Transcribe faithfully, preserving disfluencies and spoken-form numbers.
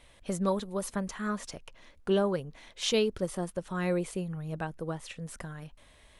His motive was fantastic, glowing, shapeless as the fiery scenery about the western sky.